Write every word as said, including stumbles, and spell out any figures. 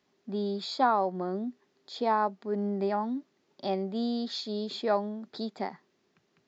Lee Shao Meng Chia Boon Leong and Lee Shih Shiong Peter